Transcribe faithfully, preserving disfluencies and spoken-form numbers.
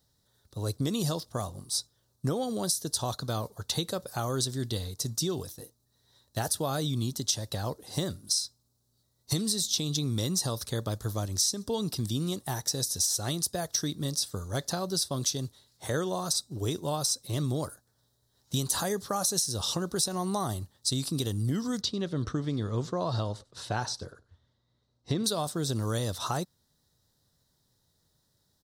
But like many health problems, no one wants to talk about or take up hours of your day to deal with it. That's why you need to check out Hims. Hims is changing men's healthcare by providing simple and convenient access to science-backed treatments for erectile dysfunction, hair loss, weight loss, and more. The entire process is one hundred percent online, so you can get a new routine of improving your overall health faster. Hims offers an array of high